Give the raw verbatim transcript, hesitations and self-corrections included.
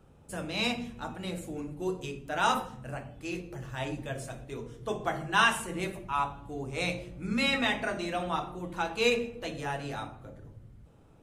समय अपने फोन को एक तरफ रख के पढ़ाई कर सकते हो। तो पढ़ना सिर्फ आपको है, मैं मैटर दे रहा हूं आपको, उठा के तैयारी आप कर लो।